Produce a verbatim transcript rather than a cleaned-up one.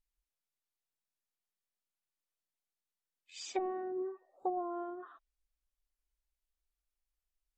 山花，